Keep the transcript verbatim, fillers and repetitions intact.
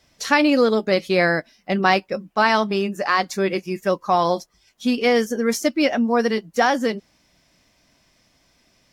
tiny little bit here. And Mike, by all means, add to it if you feel called. He is the recipient of more than a dozen